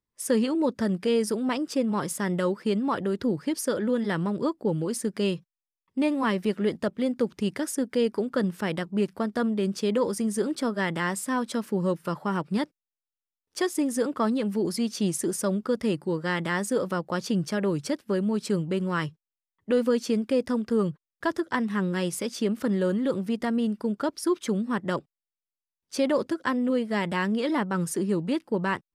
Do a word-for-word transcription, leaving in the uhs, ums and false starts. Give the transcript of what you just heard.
Sở hữu một thần kê dũng mãnh trên mọi sàn đấu khiến mọi đối thủ khiếp sợ luôn là mong ước của mỗi sư kê. Nên ngoài việc luyện tập liên tục thì các sư kê cũng cần phải đặc biệt quan tâm đến chế độ dinh dưỡng cho gà đá sao cho phù hợp và khoa học nhất. Chất dinh dưỡng có nhiệm vụ duy trì sự sống cơ thể của gà đá dựa vào quá trình trao đổi chất với môi trường bên ngoài. Đối với chiến kê thông thường, các thức ăn hàng ngày sẽ chiếm phần lớn lượng vitamin cung cấp giúp chúng hoạt động. Chế độ thức ăn nuôi gà đá nghĩa là bằng sự hiểu biết của bạn,